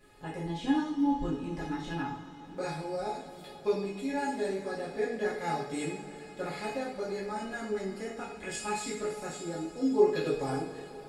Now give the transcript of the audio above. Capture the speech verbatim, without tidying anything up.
baik nasional maupun internasional, bahwa pemikiran daripada Pemda Kaltim terhadap bagaimana mencetak prestasi-prestasi yang unggul ke depan